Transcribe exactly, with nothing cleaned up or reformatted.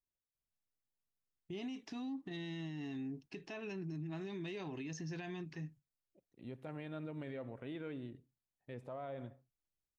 Bien, ¿y tú? Eh, ¿qué tal? Ando medio aburrido, sinceramente. Yo también ando medio aburrido y estaba en-